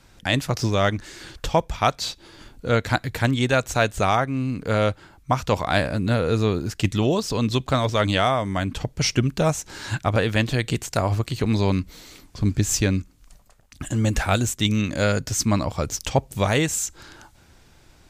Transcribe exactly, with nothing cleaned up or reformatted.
einfach zu sagen, Top hat, äh, kann, kann jederzeit sagen, äh, mach doch, ne, also es geht los und Sub kann auch sagen, ja, mein Top bestimmt das, aber eventuell geht es da auch wirklich um so ein, so ein bisschen ein mentales Ding, äh, dass man auch als Top weiß,